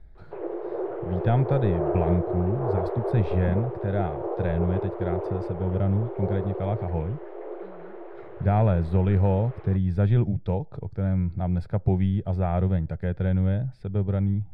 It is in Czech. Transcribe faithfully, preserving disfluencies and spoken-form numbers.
Vítám tady Blanku, zástupce žen, která trénuje teď krátce sebeobranu, konkrétně Kalach, ahoj. Dále Zoliho, který zažil útok, o kterém nám dneska poví a zároveň také trénuje sebeobranný